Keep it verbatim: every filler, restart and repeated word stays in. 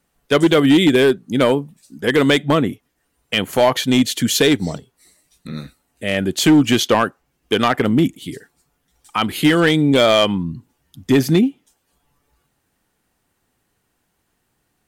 W W E, they're, you know, they're going to make money, and Fox needs to save money. Mm. And the two just aren't, they're not going to meet here. I'm hearing um, Disney